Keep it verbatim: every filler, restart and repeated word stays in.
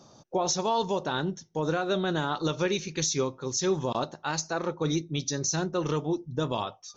Qualsevol votant podrà demanar la verificació que el seu vot ha estat recollit mitjançant el rebut de vot.